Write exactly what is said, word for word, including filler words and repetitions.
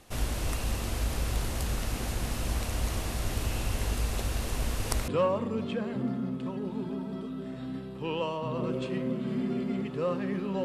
D'argento placida e